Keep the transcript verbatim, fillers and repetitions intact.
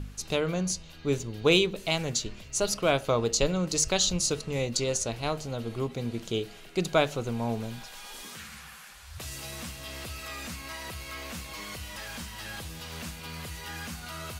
experiments with wave energy. Subscribe for our channel. Discussions of new ideas are held in our group in V K. Goodbye for the moment.